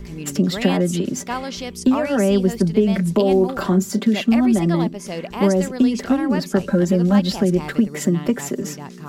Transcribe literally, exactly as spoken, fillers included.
strategies. E R A was the big, bold constitutional amendment, whereas E three was proposing legislative tweaks and fixes.